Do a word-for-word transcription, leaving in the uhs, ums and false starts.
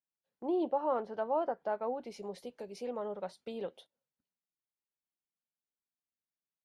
Nii paha on seda vaadata, aga uudishimust ikkagi silmanurgast piilud.